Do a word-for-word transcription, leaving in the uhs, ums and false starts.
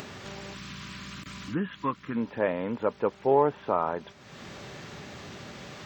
This book contains up to four sides